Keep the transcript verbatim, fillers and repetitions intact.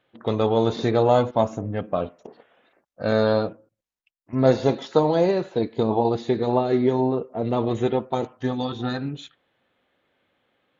Quando a bola chega lá, eu faço a minha parte. Ah, mas a questão é essa, é que a bola chega lá e ele andava a fazer a parte dele aos anos